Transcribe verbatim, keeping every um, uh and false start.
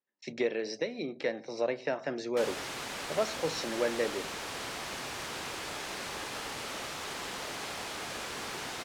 Tgerrez dayen kan teẓrigt-a tamezwarut, ɣas xuṣṣen wallalen.